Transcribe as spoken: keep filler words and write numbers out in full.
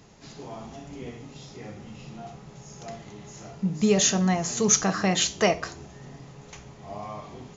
бешеная сушка хэштег